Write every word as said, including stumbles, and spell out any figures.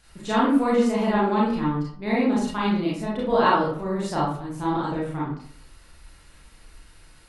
If John forges ahead on one count, Mary must find an acceptable outlet for herself on some other front.